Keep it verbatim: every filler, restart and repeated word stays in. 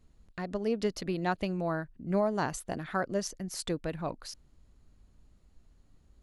I believed it to be nothing more nor less than a heartless and stupid hoax.